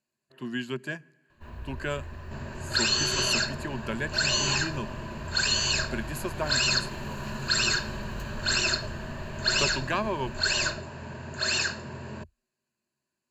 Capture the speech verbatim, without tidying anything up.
Както виждате, тук се описва събития от далечното минало, преди създаването на света. Та тогава в